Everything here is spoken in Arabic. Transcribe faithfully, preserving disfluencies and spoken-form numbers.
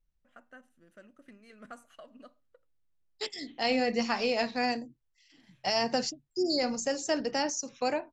حتى في فلوكة في النيل مع اصحابنا. ايوه دي حقيقة فعلا. آه طب شفتي مسلسل بتاع الصفارة؟